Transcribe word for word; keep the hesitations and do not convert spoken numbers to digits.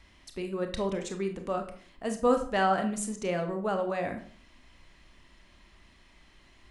who had told her to read the book, as both Belle and Missus Dale were well aware.